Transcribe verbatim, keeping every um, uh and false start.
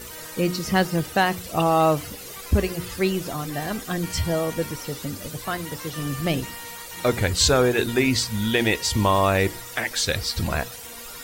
It just has an effect of putting a freeze on them until the decision, the final decision is made. Okay, so it at least limits my access to my